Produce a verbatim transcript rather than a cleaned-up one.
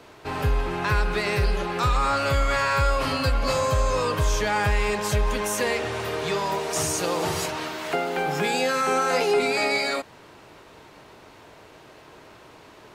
I've been all around the globe trying to protect your soul. We are